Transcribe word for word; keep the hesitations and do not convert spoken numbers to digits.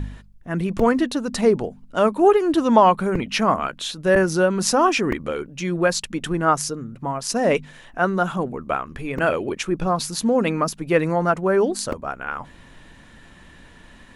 And he pointed to the table. "According to the Marconi chart, there's a Messagerie boat due west between us and Marseille, and the homeward-bound P and O, which we passed this morning, must be getting on that way also by now."